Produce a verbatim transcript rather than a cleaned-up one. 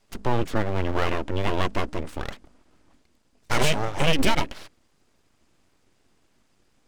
to pull the trigger when you're right open, you gotta let that thing fly. And he, and he did it.